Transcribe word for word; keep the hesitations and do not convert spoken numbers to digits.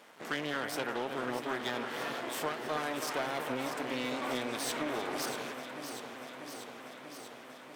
Premier, I've said it over and over again, frontline staff need to be in the schools.